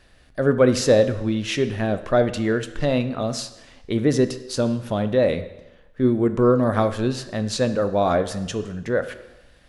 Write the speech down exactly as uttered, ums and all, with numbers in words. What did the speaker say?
Everybody said we should have privateers paying us a visit some fine day, who would burn our houses and send our wives and children adrift.